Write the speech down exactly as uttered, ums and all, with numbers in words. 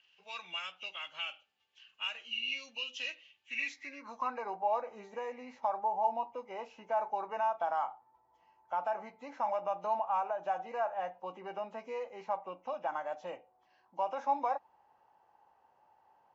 উপর মারাত্মক আঘাত। আর ইইউ বলছে ফিলিস্তিনি ভূখণ্ডের উপর ইসরায়েলি সার্বভৌমত্বকে স্বীকার করবে না তারা। কাতার ভিত্তিক সংবাদ মাধ্যম আল জাজিরার এক প্রতিবেদন থেকে এইসব তথ্য জানা গেছে। গত সোমবার